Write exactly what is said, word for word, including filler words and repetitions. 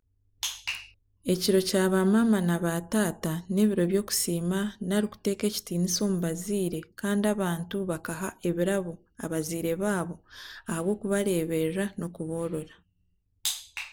Ekiro kya bamaama na bataata n'ebiro by'okusiima narikuteeka ekitiinisa omu bazaire kandi abantu bakaha ebirabo abazaire baabo ahabw'okubareeberera n'okuboorora.